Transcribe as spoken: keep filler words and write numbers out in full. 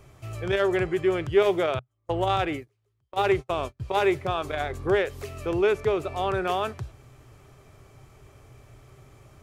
And there we're going to be doing yoga, Pilates, body pump, body combat, grit. The list goes on and on.